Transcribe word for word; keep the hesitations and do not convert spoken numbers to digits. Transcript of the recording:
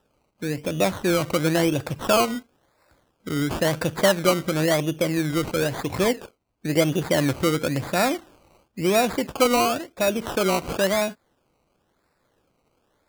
לטבח הכוונה היא לקצב, שהקצב גם כן היה הרבה פעמים זה שהיה שוחט, וגם זה שהיה מסור את הבשר, והיה עושה את כל התהליך של ההפשרה.